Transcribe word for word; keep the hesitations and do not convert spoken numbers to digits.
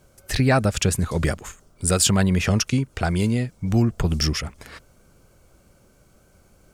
Triada wczesnych objawów. Zatrzymanie miesiączki, plamienie, ból podbrzusza.